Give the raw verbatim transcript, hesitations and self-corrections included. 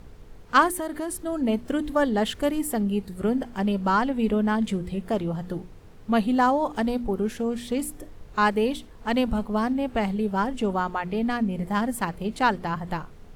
આ સરઘસનું નેતૃત્વ લશ્કરી સંગીત વૃંદ અને બાલવીરોના જૂથે કર્યું હતું. મહિલાઓ અને પુરુષો શિસ્ત, આદેશ અને ભગવાનને પહેલીવાર જોવા માટેના નિર્ધાર સાથે ચાલતા હતા.